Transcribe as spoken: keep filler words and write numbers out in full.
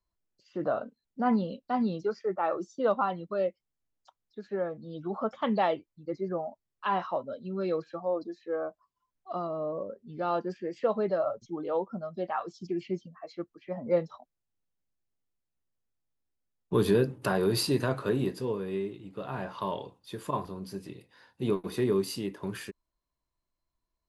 是的，那你那你就是打游戏的话，你会就是你如何看待你的这种爱好呢？因为有时候就是呃，你知道，就是社会的主流可能对打游戏这个事情还是不是很认同。我觉得打游戏它可以作为一个爱好去放松自己，有些游戏同时。